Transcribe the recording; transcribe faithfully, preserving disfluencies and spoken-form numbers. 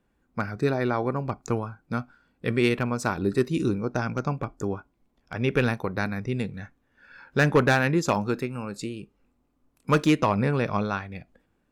มหาวิทยาลัยเราก็ต้องปรับตัวเนาะ เอ็ม บี เอ ธรรมศาสตร์หรือจะที่อื่นก็ตามก็ต้องปรับตัวอันนี้เป็นแรงกดดันอันที่หนึ่งนะแรงกดดันอันที่สองคือเทคโนโลยีเมื่อกี้ต่อเนื่องเลยออนไลน์เนี่ย